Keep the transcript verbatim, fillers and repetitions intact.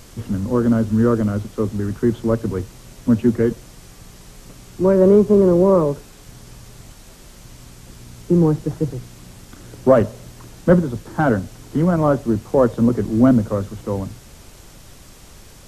And organize and reorganize it so it can be retrieved selectively. Weren't you, Kate? More than anything in the world. Be more specific. Right. Maybe there's a pattern. Can you analyze the reports and look at when the cars were stolen?